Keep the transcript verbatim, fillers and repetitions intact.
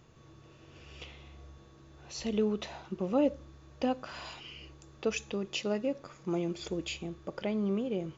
салют бывает так то что человек в моем случае по крайней мере